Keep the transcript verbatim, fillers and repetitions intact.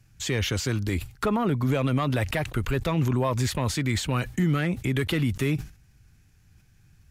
C H S L D. Comment le gouvernement de la C A Q peut prétendre vouloir dispenser des soins humains et de qualité